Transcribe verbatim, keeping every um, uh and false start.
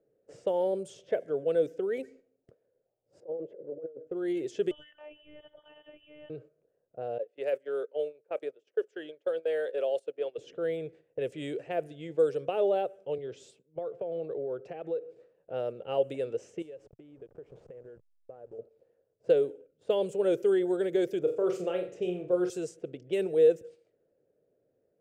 Psalms chapter one oh three. Psalm chapter one oh three. It should be. Uh, if you have your own copy of the scripture, you can turn there. It'll also be on the screen. And if you have the YouVersion Bible app on your smartphone or tablet, um, I'll be in the C S B, the Christian Standard Bible. So Psalms one oh three, we're going to go through the first nineteen verses to begin with.